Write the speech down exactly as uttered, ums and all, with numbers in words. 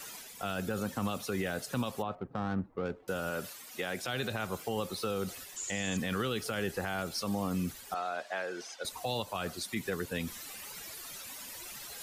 uh, doesn't come up. So yeah, it's come up lots of times, but uh, yeah, excited to have a full episode, and and really excited to have someone uh, as as qualified to speak to everything.